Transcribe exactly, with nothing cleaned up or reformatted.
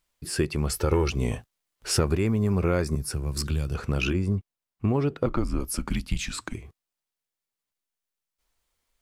с этим осторожнее. Со временем разница во взглядах на жизнь может оказаться критической.